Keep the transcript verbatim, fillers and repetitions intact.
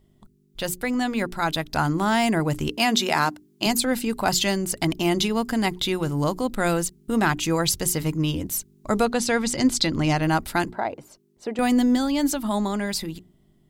Just bring them your project online or with the Angie app, answer a few questions, and Angie will connect you with local pros who match your specific needs. Or book a service instantly at an upfront price. So join the millions of homeowners who